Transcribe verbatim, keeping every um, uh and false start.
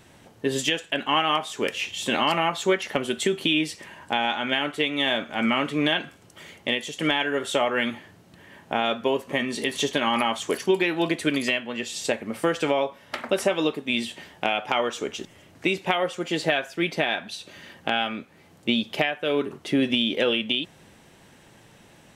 This is just an on-off switch. Just an on-off switch. Comes with two keys, uh, a mounting uh, a mounting nut, and it's just a matter of soldering uh, both pins. It's just an on-off switch. We'll get we'll get to an example in just a second. But first of all, let's have a look at these uh, power switches. These power switches have three tabs: um, the cathode to the L E D,